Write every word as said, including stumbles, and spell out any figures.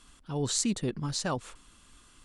I will see to it myself.